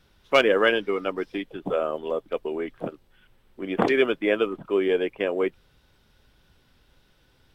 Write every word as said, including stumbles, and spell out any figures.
funny. I ran into a number of teachers um, the last couple of weeks, and when you see them at the end of the school year, they can't wait